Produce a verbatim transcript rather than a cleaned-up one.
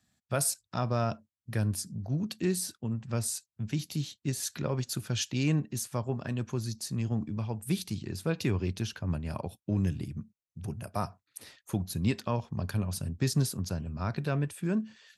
Was aber ganz gut ist und was wichtig ist, glaube ich, zu verstehen, ist, warum eine Positionierung überhaupt wichtig ist, weil theoretisch kann man ja auch ohne leben. Wunderbar. Funktioniert auch, man kann auch sein Business und seine Marke damit führen.